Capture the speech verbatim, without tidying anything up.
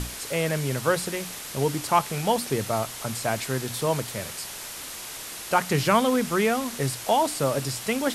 It's A and M University, and we'll be talking mostly about unsaturated soil mechanics. Doctor Jean-Louis Briot is also a distinguished